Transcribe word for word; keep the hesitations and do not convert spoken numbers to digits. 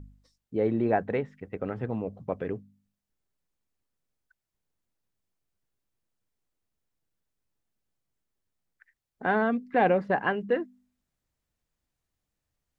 y hay Liga tres, que se conoce como Copa Perú. Ah, claro, o sea, antes,